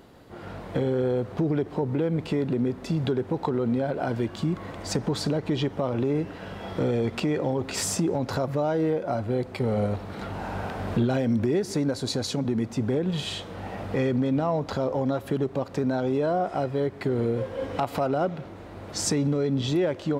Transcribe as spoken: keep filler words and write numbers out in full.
Euh, pour les problèmes que les Métis de l'époque coloniale avaient vécu, c'est pour cela que j'ai parlé euh, que on, si on travaille avec euh, l'A M B, c'est une association des Métis belges, et maintenant on, on a fait le partenariat avec euh, AFALAB, c'est une O N G à qui on